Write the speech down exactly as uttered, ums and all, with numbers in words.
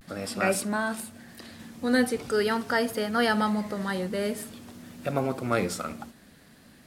お願いします。お願いします。同じくよんかい生の山本真由です。山本真由さん、